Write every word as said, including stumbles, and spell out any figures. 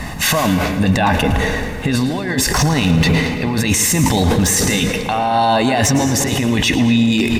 From the docket. His lawyers claimed it was a simple mistake. Uh, yeah, simple mistake in which we